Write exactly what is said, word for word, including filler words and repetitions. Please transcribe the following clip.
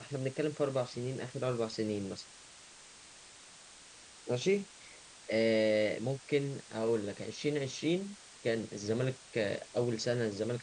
احنا بنتكلم في اربع سنين، اخر اربع سنين مثلا. ماشي. آه ممكن اقول لك ألفين وعشرين كان الزمالك، آه، اول سنه الزمالك